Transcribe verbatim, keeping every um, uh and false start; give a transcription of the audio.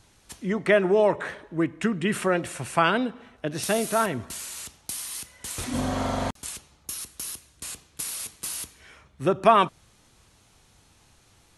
You can work with two different fans at the same time. The pump